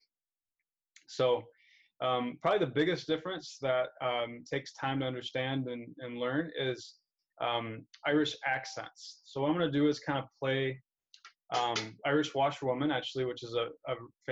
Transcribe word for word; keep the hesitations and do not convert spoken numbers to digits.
So um, probably the biggest difference that um, takes time to understand and, and learn is um, Irish accents. So what I'm going to do is kind of play um, Irish washerwoman, actually, which is a, a